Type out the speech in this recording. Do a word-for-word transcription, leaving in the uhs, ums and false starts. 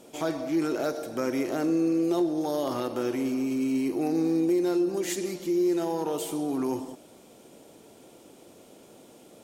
الحج الأكبر أن الله بريء من المشركين ورسوله